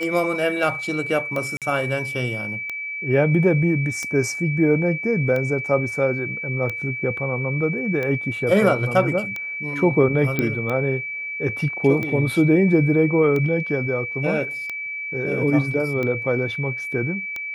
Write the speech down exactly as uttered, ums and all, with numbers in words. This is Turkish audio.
imamın emlakçılık yapması sahiden şey yani. Yani bir de bir, bir spesifik bir örnek değil. Benzer tabii sadece emlakçılık yapan anlamda değil de ek iş yapan Eyvallah tabii anlamında ki. çok Hmm, örnek duydum. anladım. Hani etik ko- Çok konusu ilginç. deyince direkt o örnek geldi aklıma. Evet. Ee, o Evet yüzden haklısın. böyle paylaşmak istedim.